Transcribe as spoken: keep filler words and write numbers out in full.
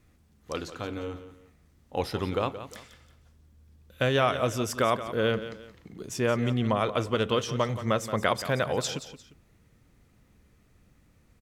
Weil es keine Ausschüttung gab? Äh, ja, also es gab äh, sehr minimal, also bei der Deutschen Bank und Commerzbank gab es keine Ausschüttung.